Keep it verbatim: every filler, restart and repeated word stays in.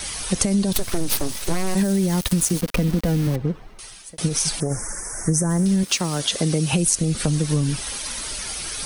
Attend Doctor Cranshaw. May I hurry out and see what can be done, Mabel? Said Missus Wall, resigning her charge and then hastening from the room.